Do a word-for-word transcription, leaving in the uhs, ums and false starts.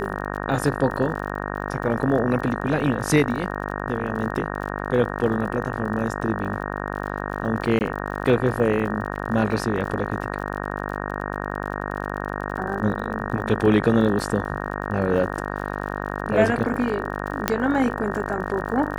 hace poco sacaron como una película y una serie, obviamente, pero por una plataforma de streaming, aunque creo que fue mal recibida por la crítica. Como que al público no le gustó, la verdad. Claro, porque yo no me di cuenta tampoco,